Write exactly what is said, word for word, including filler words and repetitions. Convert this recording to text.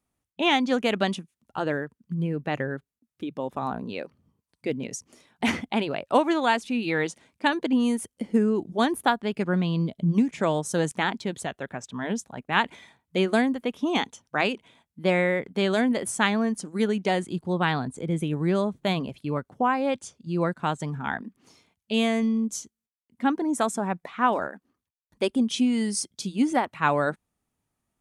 And you'll get a bunch of other new, better people following you. Good news. Anyway, over the last few years, companies who once thought they could remain neutral so as not to upset their customers like that, they learned that they can't, right? They're, they learned that silence really does equal violence. It is a real thing. If you are quiet, you are causing harm. And companies also have power. They can choose to use that power